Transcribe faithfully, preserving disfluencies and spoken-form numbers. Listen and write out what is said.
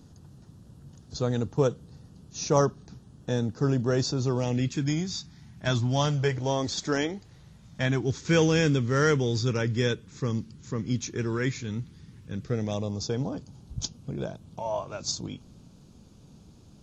So I'm going to put sharp and curly braces around each of these as one big long string, and it will fill in the variables that I get from, from each iteration and print them out on the same line. Look at that. Oh, that's sweet.